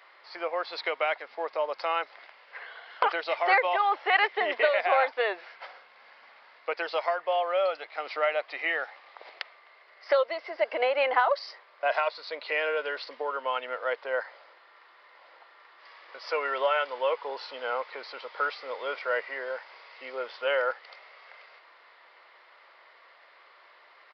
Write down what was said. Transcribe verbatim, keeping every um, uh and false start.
See the horses go back and forth all the time? But there's a hardball. They're dual citizens, yeah. Those horses. But there's a hardball road that comes right up to here. So this is a Canadian house? That house is in Canada. There's the border monument right there. And so we rely on the locals, you know, because there's a person that lives right here. He lives there.